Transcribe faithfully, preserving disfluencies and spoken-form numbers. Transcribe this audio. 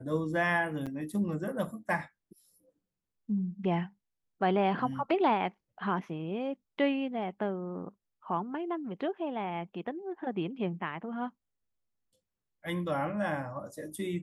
đâu ra, rồi nói chung là rất là phức tạp. Ừ, dạ. Vậy là không Ừ. không biết là họ sẽ truy là từ khoảng mấy năm về trước hay là chỉ tính thời điểm hiện tại thôi ha? Anh đoán là họ sẽ truy